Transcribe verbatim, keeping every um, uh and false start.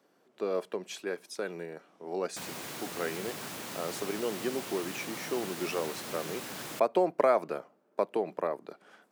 в том числе официальные власти Украины. Со времен Януковича еще он убежал из страны. Потом, правда, потом, правда,